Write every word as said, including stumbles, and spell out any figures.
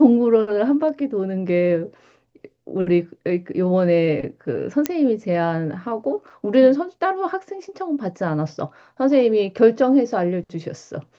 동물원을 한 바퀴 도는 게 우리 그 요번에 그 선생님이 제안하고 우리는 선- 따로 학생 신청은 받지 않았어. 선생님이 결정해서 알려주셨어.